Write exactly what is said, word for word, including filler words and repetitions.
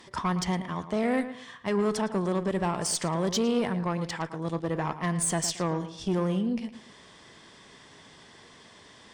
content out there. I will talk a little bit about astrology. I'm going to talk a little bit about ancestral healing.